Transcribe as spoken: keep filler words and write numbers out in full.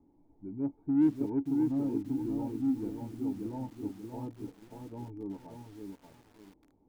Le meurtrier se retourna et vit devant lui la figure blanche et droite d'Enjolras.